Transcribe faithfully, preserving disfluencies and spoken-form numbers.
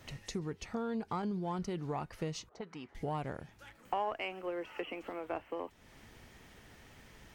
to return unwanted rockfish to deep water. All anglers fishing from a vessel